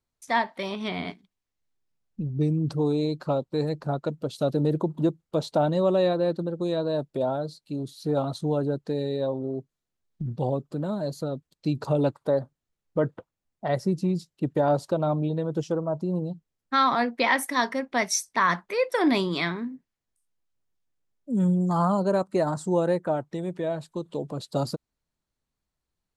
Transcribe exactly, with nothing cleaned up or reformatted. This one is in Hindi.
जाते हैं। बिन धोए खाते हैं, खाकर पछताते। मेरे को जब पछताने वाला याद आया तो मेरे को याद आया प्याज, कि उससे आंसू आ जाते हैं, या वो बहुत ना ऐसा तीखा लगता है। बट ऐसी चीज कि प्याज का नाम लेने में तो शर्म आती नहीं है। हाँ, और प्याज खाकर पछताते तो नहीं हम। हम्म, हाँ, अगर आपके आंसू आ रहे हैं काटने में प्याज को तो पछता सकते।